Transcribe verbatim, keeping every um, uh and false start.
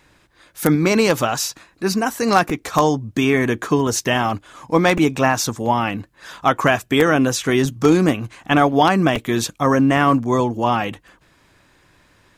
For many of us, there's nothing like a cold beer to cool us down, or maybe a glass of wine. Our craft beer industry is booming, and our winemakers are renowned worldwide.